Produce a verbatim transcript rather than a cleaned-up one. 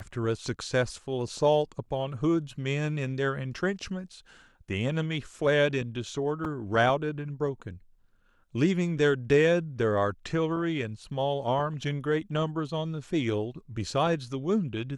After a successful assault upon Hood's men in their entrenchments, the enemy fled in disorder, routed and broken. Leaving their dead, their artillery, and small arms in great numbers on the field, besides the wounded,